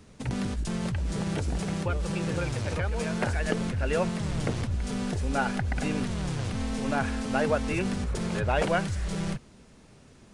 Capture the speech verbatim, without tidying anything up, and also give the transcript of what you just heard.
Cuarto quince fue el que sacamos, la caña con que salió una, una Daiwa Team de Daiwa.